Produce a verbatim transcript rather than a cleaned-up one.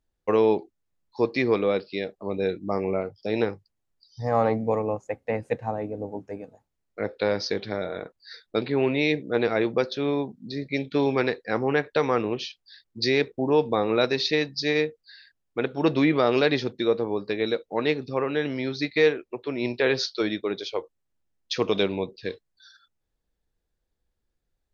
বড় ক্ষতি হলো আর কি আমাদের বাংলার, তাই না? হ্যাঁ, অনেক বড় লস, একটা অ্যাসেট হারাই গেল বলতে গেলে। একটা সেট, হ্যাঁ। কারণ কি উনি মানে আয়ুব বাচ্চু জি কিন্তু মানে এমন একটা মানুষ যে পুরো বাংলাদেশের যে মানে পুরো দুই বাংলারই সত্যি কথা বলতে গেলে অনেক ধরনের মিউজিকের নতুন ইন্টারেস্ট তৈরি করেছে সব ছোটদের মধ্যে।